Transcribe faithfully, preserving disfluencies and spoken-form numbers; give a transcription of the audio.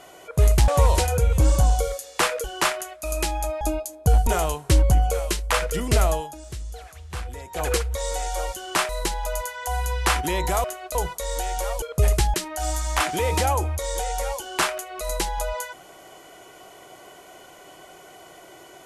No, you know. Let go. Let go. Let go.